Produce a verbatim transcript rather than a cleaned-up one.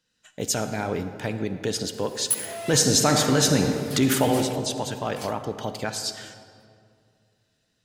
It's out now in Penguin Business Books. Listeners, thanks for listening. Do follow us on Spotify or Apple Podcasts.